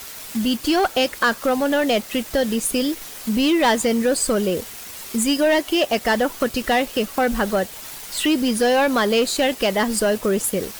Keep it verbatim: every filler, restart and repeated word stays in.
দ্বিতীয় এক আক্ৰমণৰ নেতৃত্ব দিছিল বীৰ ৰাজেন্দ্ৰ চোলে, যিগৰাকীয়ে একাদশ শতিকাৰ শেষৰ ভাগত শ্ৰীবিজয়ৰ মালয়েছিয়াৰ কেদাহ জয় কৰিছিল।